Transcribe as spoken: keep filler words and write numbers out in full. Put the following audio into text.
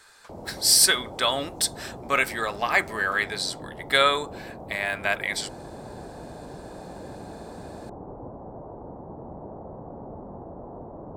So don't. But if you're a library, this is where you go, and that answers...